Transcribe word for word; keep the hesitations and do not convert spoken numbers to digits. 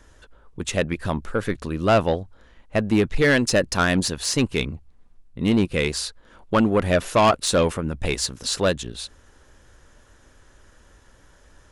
which had become perfectly level, had the appearance at times of sinking. In any case, one would have thought so from the pace of the sledges.